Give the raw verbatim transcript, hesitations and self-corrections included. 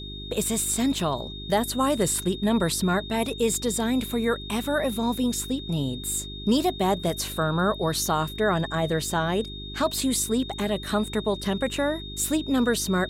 is essential. That's why the Sleep Number Smart Bed is designed for your ever-evolving sleep needs. Need a bed that's firmer or softer on either side? Helps you sleep at a comfortable temperature? Sleep Number Smart